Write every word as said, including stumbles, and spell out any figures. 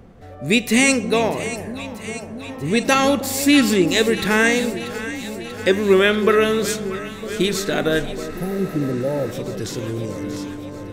We thank God without ceasing. Every time, every remembrance, he started thanking the Lord for the testimonials.